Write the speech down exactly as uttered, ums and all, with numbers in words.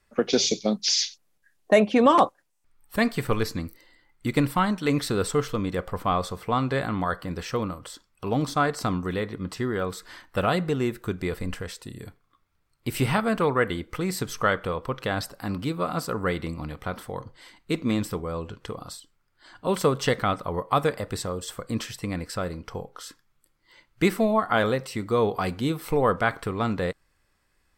participants. Thank you, Mark. Thank you for listening. You can find links to the social media profiles of Lande and Mark in the show notes, alongside some related materials that I believe could be of interest to you. If you haven't already, please subscribe to our podcast and give us a rating on your platform. It means the world to us. Also, check out our other episodes for interesting and exciting talks. Before I let you go, I give floor back to Lande.